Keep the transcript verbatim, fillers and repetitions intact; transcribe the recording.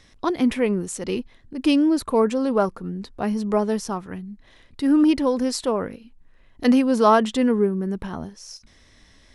On entering the city, the king was cordially welcomed by his brother sovereign, to whom he told his story, and he was lodged in a room in the palace.